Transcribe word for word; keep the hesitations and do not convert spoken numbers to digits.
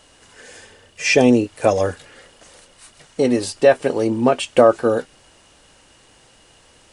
shiny color. It is definitely much darker